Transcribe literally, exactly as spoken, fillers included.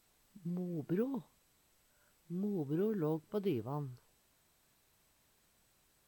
Mobro. Mobro låg på divan.